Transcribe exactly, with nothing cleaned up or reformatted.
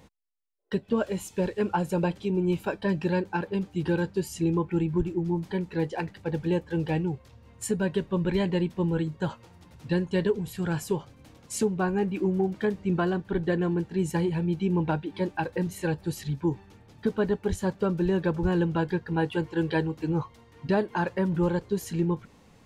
Ketua S P R M Azam Baki menyifatkan geran R M tiga ratus lima puluh ribu diumumkan kerajaan kepada belia Terengganu sebagai pemberian dari pemerintah dan tiada unsur rasuah. Sumbangan diumumkan Timbalan Perdana Menteri Zahid Hamidi membabitkan R M seratus ribu kepada Persatuan Belia Gabungan Lembaga Kemajuan Terengganu Tengah dan R M dua ratus lima puluh